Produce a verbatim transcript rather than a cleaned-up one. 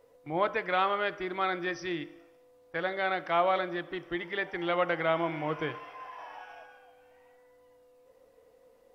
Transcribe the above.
మోతే గ్రామమే తీర్మానం చేసి తెలంగాణ కావాలని చెప్పి పిడికిలెత్తి నిలబడ్డ గ్రామం మోతే.